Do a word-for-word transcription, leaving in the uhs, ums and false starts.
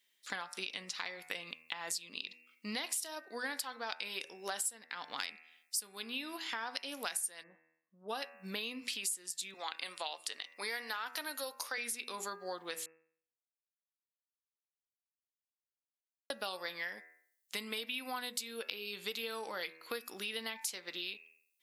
print off the entire thing as you need. Next up, we're going to talk about a lesson outline. So when you have a lesson, what main pieces do you want involved in it? We are not going to go crazy overboard with the bell ringer. Then maybe you want to do a video or a quick lead-in activity.